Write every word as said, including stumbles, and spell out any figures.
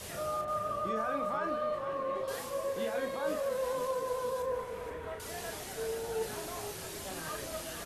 You having fun? You having fun?